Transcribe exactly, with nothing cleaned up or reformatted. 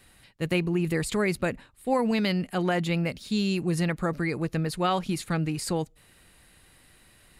that they believe their stories, but four women alleging that he was inappropriate with them as well. He's from the Seoul